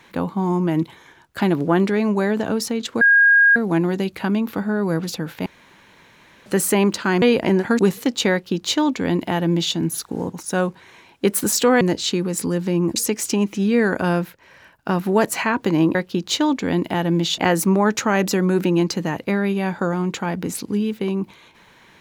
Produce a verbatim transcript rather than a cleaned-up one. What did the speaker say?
go home and kind of wondering where the Osage were, when were they coming for her, where was her family. At the same time, and her with the Cherokee children at a mission school. So it's the story that she was living sixteenth year of of what's happening. Cherokee children at a mission. As more tribes are moving into that area, her own tribe is leaving.